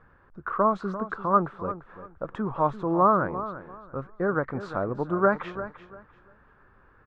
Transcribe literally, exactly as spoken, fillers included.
The cross is the conflict of two hostile lines of irreconcilable direction.